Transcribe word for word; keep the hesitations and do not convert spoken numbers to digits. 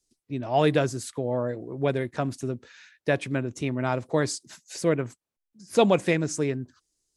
you know, all he does is score, whether it comes to the detriment of the team or not. Of course, sort of somewhat famously in